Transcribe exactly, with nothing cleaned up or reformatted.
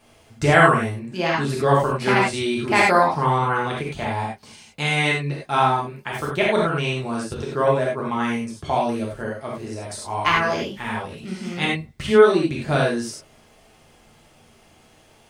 Darren, yeah. who's a girl from Jersey, who's crawling around like a cat. And um, I forget what her name was, but the girl that reminds Paulie of her of his ex, Allie. Allie. Mm-hmm. And purely because